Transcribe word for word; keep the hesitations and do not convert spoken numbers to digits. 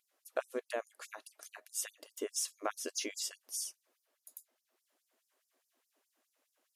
Other Democratic representatives from Massachusetts.